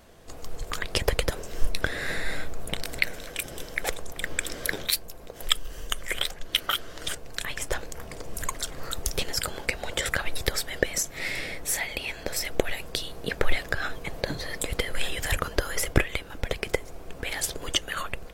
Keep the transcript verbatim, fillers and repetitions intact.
Gitu gitu. Ahí está. Tienes como que muchos cabellitos bebés saliéndose por aquí y por acá. Entonces yo te voy a ayudar con todo ese problema para que te veas mucho mejor.